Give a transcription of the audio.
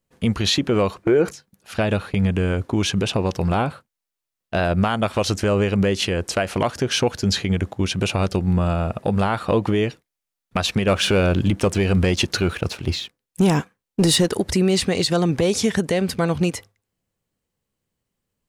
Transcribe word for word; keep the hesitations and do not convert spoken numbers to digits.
in principe wel gebeurd. Vrijdag gingen de koersen best wel wat omlaag. Uh, maandag was het wel weer een beetje twijfelachtig. 's Ochtends gingen de koersen best wel hard om, uh, omlaag ook weer. Maar 's middags uh, liep dat weer een beetje terug, dat verlies. Ja, dus het optimisme is wel een beetje gedempt, maar nog niet